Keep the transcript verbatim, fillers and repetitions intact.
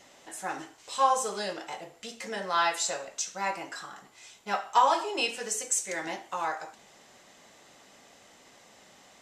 from Paul Zaloom at a Beekman Live show at Dragon Con. Now, all you need for this experiment are a